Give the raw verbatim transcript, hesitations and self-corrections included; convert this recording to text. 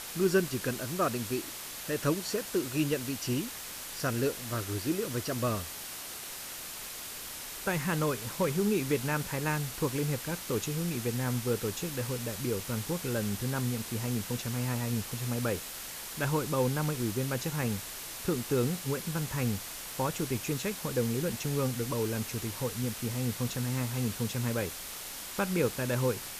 ngư dân chỉ cần ấn vào định vị, hệ thống sẽ tự ghi nhận vị trí, sản lượng và gửi dữ liệu về trạm bờ. Tại Hà Nội, Hội hữu nghị Việt Nam-Thái Lan thuộc Liên hiệp các tổ chức hữu nghị Việt Nam vừa tổ chức Đại hội đại biểu toàn quốc lần thứ năm nhiệm kỳ hai nghìn không trăm hai mươi hai đến hai nghìn không trăm hai mươi bảy. Đại hội bầu năm mươi ủy viên ban chấp hành. Thượng tướng Nguyễn Văn Thành, Phó Chủ tịch chuyên trách Hội đồng Lý luận Trung ương được bầu làm Chủ tịch Hội nhiệm kỳ hai nghìn không trăm hai mươi hai đến hai nghìn không trăm hai mươi bảy. Phát biểu tại đại hội,